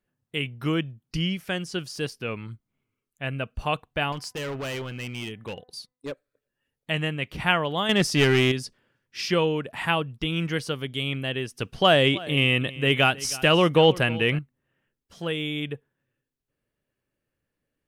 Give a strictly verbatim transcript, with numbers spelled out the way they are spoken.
a good defensive system and the puck bounced their way when they needed goals. Yep. And then the Carolina series showed how dangerous of a game that is to play, play in they got, they got stellar, stellar goaltending, goaltending, played